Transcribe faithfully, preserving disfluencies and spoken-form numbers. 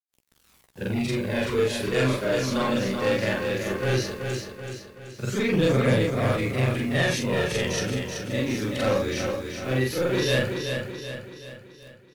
The meeting at which the Democrats nominate their candidate for president. The Freedom Democratic Party came to national attention, mainly through television, when its representatives